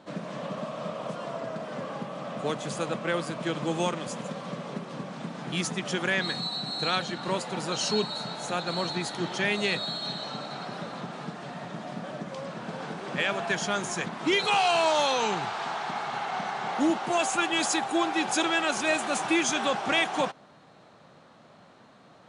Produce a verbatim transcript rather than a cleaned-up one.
Ko će sada preuzeti odgovornost? Ističe vreme. Traži prostor za šut. Sada možda isključenje. Evo te šanse. I gol! U poslednjoj sekundi Crvena zvezda stiže do preko